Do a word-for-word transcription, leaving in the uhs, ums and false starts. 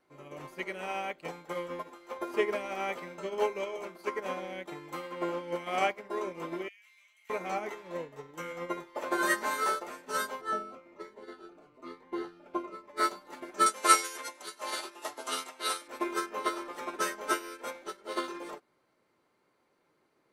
Lord, I'm sick and I can go. Sick and I can go, Lord, I'm sick and I can go. I can roll the wheel, Lord, I can roll the wheel.